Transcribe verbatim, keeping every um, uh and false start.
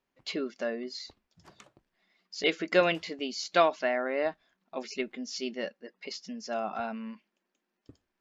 two of those. So if we go into the staff area, obviously we can see that the pistons are um,